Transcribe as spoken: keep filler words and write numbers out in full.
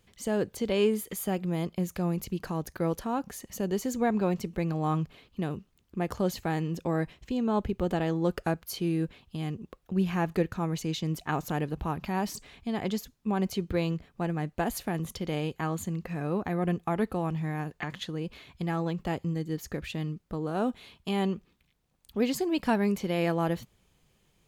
So today's segment is going to be called Girl Talks. So this is where I'm going to bring along, you know, my close friends or female people that I look up to, and we have good conversations outside of the podcast. And I just wanted to bring one of my best friends today, Allison Coe. I wrote an article on her actually, and I'll link that in the description below. And we're just going to be covering today a lot of